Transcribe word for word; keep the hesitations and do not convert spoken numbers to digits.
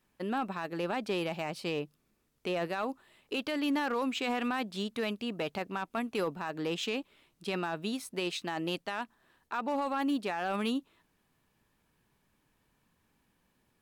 માં ભાગ લેવા જઈ રહ્યા છે. તે અગાઉ ઇટલીના રોમ શહેરમાં જી ટ્વેન્ટી બેઠકમાં પણ તેઓ ભાગ લેશે, જેમાં વીસ દેશના નેતા આબોહવાની જાળવણી